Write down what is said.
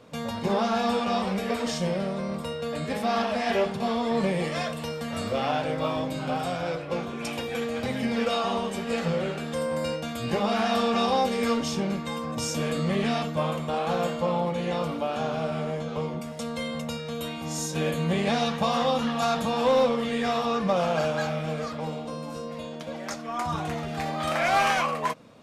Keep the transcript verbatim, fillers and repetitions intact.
Wild on the ocean, and if I had a pony, I'd ride him on my boat. We could all together go out on the ocean, set me up on my pony, on my boat. Set me up on my pony, on my boat.